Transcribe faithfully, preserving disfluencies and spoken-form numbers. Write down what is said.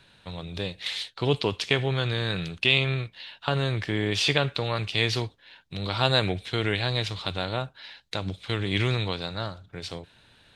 그런 건데, 그것도 어떻게 보면은 게임 하는 그 시간 동안 계속 뭔가 하나의 목표를 향해서 가다가 딱 목표를 이루는 거잖아. 그래서